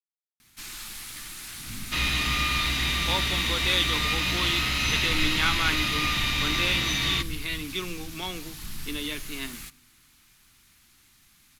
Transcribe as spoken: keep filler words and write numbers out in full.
o kon boɗejo ko ɓooyi ete mi ñamani ɗum ko nden jiimi hen ngilngu mawngu ina yalti hen